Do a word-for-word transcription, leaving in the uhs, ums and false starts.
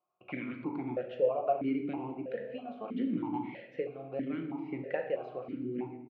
Cristo che non baciò la barbieri parodi perfino sua gemma, se non verranno affiancati alla sua figura.